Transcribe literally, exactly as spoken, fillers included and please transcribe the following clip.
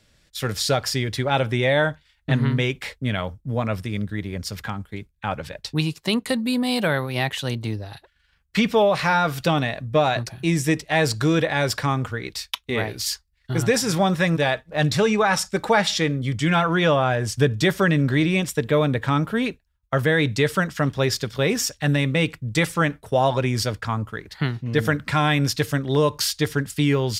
sort of suck C O two out of the air and mm-hmm. make, you know, one of the ingredients of concrete out of it. We think could be made, or we actually do that? People have done it, but okay. is it as good as concrete is? Right. Because uh-huh. this is one thing that, until you ask the question, you do not realize the different ingredients that go into concrete are very different from place to place, and they make different qualities of concrete. Hmm. Different kinds, different looks, different feels.